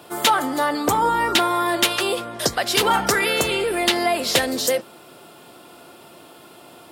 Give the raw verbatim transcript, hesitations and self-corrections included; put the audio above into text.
Fun and more money, but you a pre-relationship.